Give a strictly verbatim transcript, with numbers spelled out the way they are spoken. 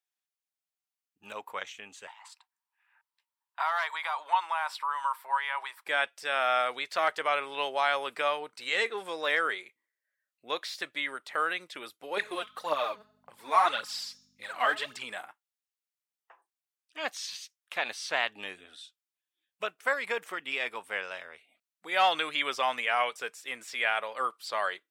No questions asked. All right, we got one last rumor for you. We've got, uh, we talked about it a little while ago. Diego Valeri looks to be returning to his boyhood club of Lanús in Argentina. That's kind of sad news, but very good for Diego Valeri. We all knew he was on the outs. It's in Seattle, or sorry,